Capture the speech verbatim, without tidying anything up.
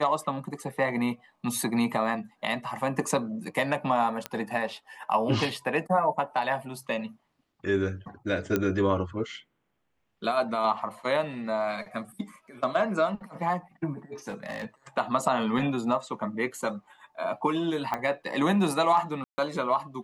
اصلا ممكن تكسب فيها جنيه، نص جنيه كمان، يعني انت حرفيا تكسب كانك ما ما اشتريتهاش، او ممكن اشتريتها وخدت عليها فلوس تاني. ايه ده؟ لا تصدق دي ما اعرفهاش. لا ده حرفيا آه، كان في زمان زمان كان في حاجات كتير بتكسب، يعني تفتح مثلا الويندوز نفسه كان بيكسب. آه، كل الحاجات الويندوز ده لوحده نوستالجيا لوحده.